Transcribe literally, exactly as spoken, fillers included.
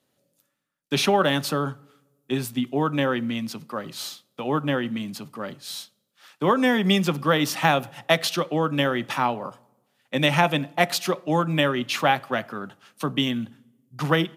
The short answer is the ordinary means of grace. The ordinary means of grace. The ordinary means of grace have extraordinary power, and they have an extraordinary track record for being great